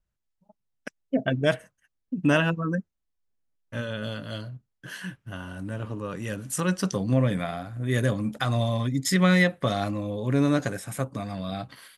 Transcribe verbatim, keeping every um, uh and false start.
あ、な、なるほどね。うんうんうん。ああ、なるほど。いや、それちょっとおもろいな。いや、でも、あの、一番やっぱ、あの、俺の中で刺さったのは、